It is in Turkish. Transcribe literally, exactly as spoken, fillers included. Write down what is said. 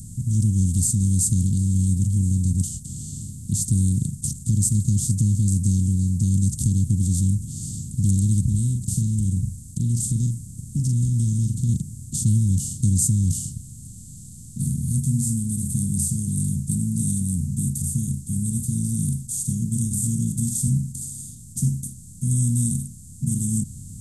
Euro bölgesinde vesaire Almanya'dır, Hollanda'dır. İşte Türk parasına karşı daha fazla değerli olan, daha net kar yapabileceğim bir yerlere gitmeyi planlıyorum. Olursa da ucundan bir Amerika şeyim var, hevesim var. Ya hepimizin Amerika hevesi var ya. Benim de yani bir kafa Amerika'da işte o biraz zor olduğu için çok o yöne böyle